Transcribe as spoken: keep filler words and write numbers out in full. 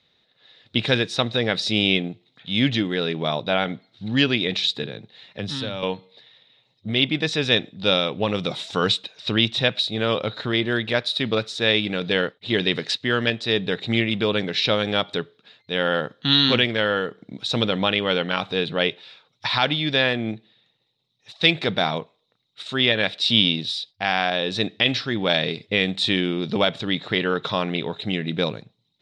because it's something I've seen you do really well that I'm really interested in. And mm. so maybe this isn't the one of the first three tips, you know, a creator gets to, but let's say, you know, they're here, they've experimented, they're community building, they're showing up, they're they're mm. putting their some of their money where their mouth is, right? How do you then think about free N F Ts as an entryway into the Web three creator economy or community building?